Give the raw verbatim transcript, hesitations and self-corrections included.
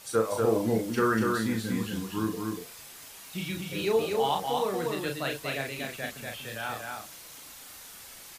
So a whole week during the season, which is brutal. Did you feel awful, or was it just like they got to keep checking that shit out?